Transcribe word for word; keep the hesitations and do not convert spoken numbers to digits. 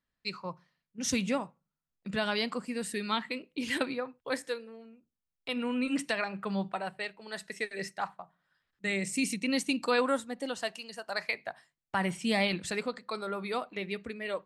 Dijo, no soy yo. En plan, habían cogido su imagen y la habían puesto en un, en un Instagram como para hacer como una especie de estafa. De, sí, si tienes cinco euros, mételos aquí en esa tarjeta. Parecía él. O sea, dijo que cuando lo vio, le dio primero